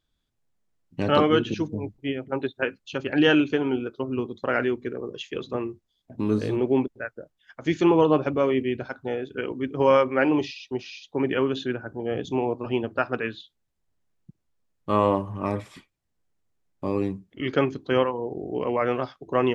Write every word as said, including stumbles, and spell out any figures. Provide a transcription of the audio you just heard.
يعني انا ما بقتش اشوف تقييمك؟ إن في افلام تستحق تتشاف، يعني ليها الفيلم اللي تروح له وتتفرج عليه وكده، ما بقاش فيه اصلا بالظبط. النجوم بتاعتها. في فيلم برضه أنا بحبه قوي بيضحكني، هو مع انه مش مش كوميدي قوي بس بيضحكني، اسمه الرهينه بتاع احمد عز. اه عارف. أوي. اللي كان في الطياره و- وبعدين راح اوكرانيا